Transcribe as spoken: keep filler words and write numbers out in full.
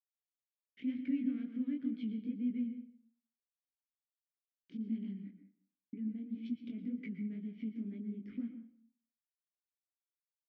Je l'ai recueilli dans la forêt quand il était bébé. Timbalan, le magnifique cadeau que vous m'avez fait ton ami et toi.